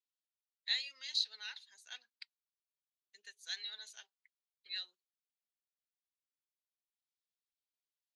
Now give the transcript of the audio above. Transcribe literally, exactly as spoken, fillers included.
أيوه ماشي، ما أنا عارفة هاسألك، أنت تسألني وأنا أسألك، يالّا.